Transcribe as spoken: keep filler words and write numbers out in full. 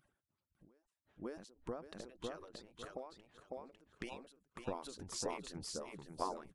With as abrupt as agility, caught, caught the beams, crossed, and saved himself from falling.